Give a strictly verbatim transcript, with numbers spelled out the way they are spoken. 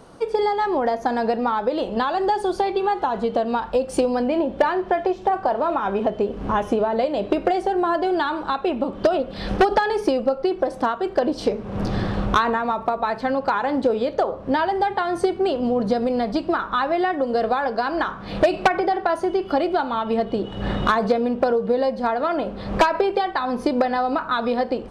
જિલ્લાના મોડાસા નગરમાં આવેલી નાલંદા સોસાયટીમાં તાજેતરમાં એક શિવ મંદિરની પ્રાણ પ્રતિષ્ઠા કરવામાં આવી હતી। આ શિવાલયને પીપળેશ્વર મહાદેવ નામ આપી ભક્તોએ પોતાની શિવભક્તિ પ્રસ્થાપિત કરી છે। આ નામ આપવા પાછળનું કારણ જોઈએ તો નાલંદા ટાઉનશીપની મૂળ જમીન નજીકમાં આવેલા ડુંગરવાડ ગામના એક પાટીદાર પાસેથી ખરીદવામાં આવી હતી। આ જમીન પર ઉભેલા ઝાડવાને કાપી ત્યાં ટાઉનશીપ બનાવવામાં આવી હતી।